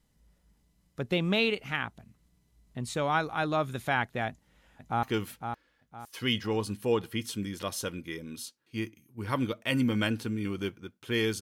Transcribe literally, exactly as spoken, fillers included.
But they made it happen. And so I, I love the fact that... Uh, of uh, uh, three draws and four defeats from these last seven games, he, we haven't got any momentum. You know, the, the players